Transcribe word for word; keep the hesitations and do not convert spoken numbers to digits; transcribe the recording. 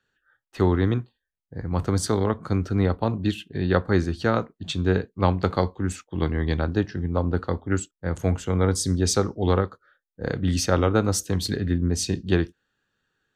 teoremin, eee, matematiksel olarak kanıtını yapan bir, eee, yapay zekâ. İçinde lambda calculus kullanıyor genelde. Çünkü lambda calculus, eee, fonksiyonların simgesel olarak, eee, bilgisayarlarda nasıl temsil edilmesi gerek